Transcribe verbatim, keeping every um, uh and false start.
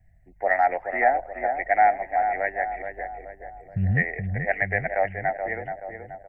por analogía, se aplican a la normativa ya que vaya, especialmente en mercados financieros,